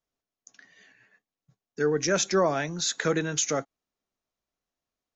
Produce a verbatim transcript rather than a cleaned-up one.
There were just drawings, coded instructions.